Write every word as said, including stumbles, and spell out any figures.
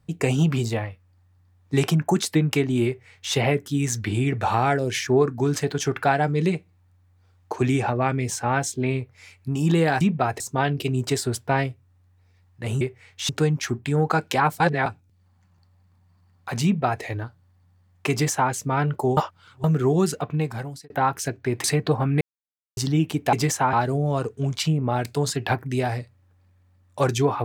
कहीं भी जाएं, लेकिन कुछ दिन के लिए शहर की इस भीड़ भाड़ और शोरगुल से तो छुटकारा मिले। खुली हवा में सांस लें, नीले आसमान के नीचे सुस्ताएं। नहीं तो इन छुट्टियों का क्या फायदा। अजीब बात है ना कि जिस आसमान को हम रोज अपने घरों से ताक सकते थे, तो हमने बिजली की तारों और ऊंची इमारतों से ढक दिया है, और जो